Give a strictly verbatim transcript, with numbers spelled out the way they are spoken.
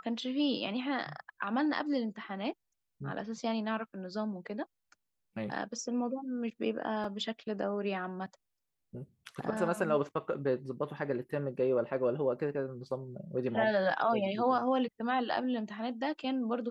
كانش فيه يعني، احنا عملنا قبل الامتحانات مم. على اساس يعني نعرف النظام وكده. ايوه. آه، بس الموضوع مش بيبقى بشكل دوري عامة. مم. كنت بحسب مثلا آه، لو بتفكر بتظبطوا حاجه للترم الجاي ولا حاجه، ولا هو كده كده النظام ودي لا معاكم لا لا اه يعني هو هو الاجتماع اللي قبل الامتحانات ده كان برضو